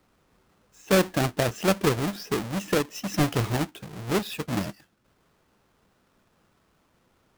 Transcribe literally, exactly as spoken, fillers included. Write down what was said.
sept impasse La Pérouse, dix-sept, six cent quarante, Vaux-sur-Mer